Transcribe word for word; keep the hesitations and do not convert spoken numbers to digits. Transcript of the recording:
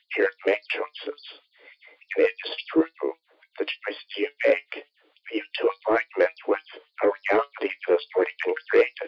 You have to make choices. And it is true, the choices you make lead to alignment with a reality that has already been created.